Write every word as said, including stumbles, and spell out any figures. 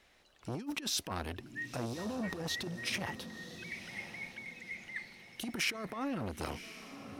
You've just spotted a yellow-breasted chat. Keep a sharp eye on it, though.